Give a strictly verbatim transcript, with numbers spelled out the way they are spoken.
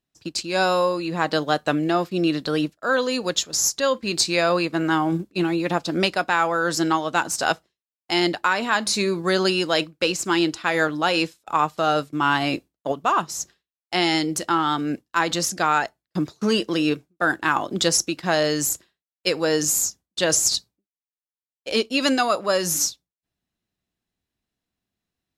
P T O. You had to let them know if you needed to leave early, which was still P T O, even though, you know, you'd have to make up hours and all of that stuff. And I had to really like base my entire life off of my old boss. And um, I just got completely burnt out just because it was just, it, even though it was